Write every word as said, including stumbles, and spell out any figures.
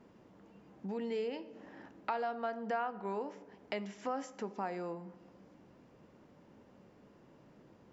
Boon Lay, Allamanda Grove and First Toa Payoh.